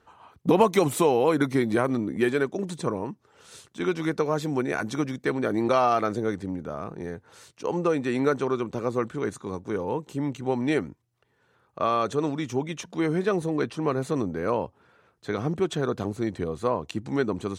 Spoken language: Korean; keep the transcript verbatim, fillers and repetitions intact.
너밖에 없어. 이렇게 이제 하는 예전에 꽁트처럼 찍어주겠다고 하신 분이 안 찍어주기 때문이 아닌가라는 생각이 듭니다. 예. 좀 더 이제 인간적으로 좀 다가설 필요가 있을 것 같고요. 김기범님, 아, 저는 우리 조기 축구회 회장 선거에 출마를 했었는데요. 제가 한 표 차이로 당선이 되어서 기쁨에 넘쳐서